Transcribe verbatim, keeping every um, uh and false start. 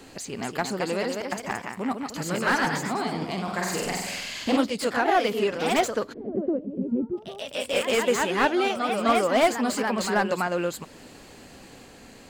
Si en el caso del Everest, hasta, bueno, hasta semanas, ¿no? En, en ocasiones. Hemos dicho, ¿cabrá decirlo en esto? ¿Es deseable? ¿No lo es? No sé cómo se lo han tomado los...